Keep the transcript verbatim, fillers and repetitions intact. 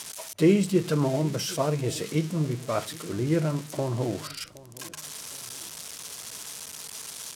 Tiisdeitemoarn besoargje se iten by partikulieren oan hûs.